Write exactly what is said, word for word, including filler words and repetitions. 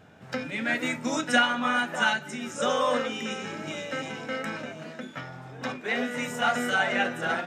Nimejikuta matatizoni, mapenzi sasa yata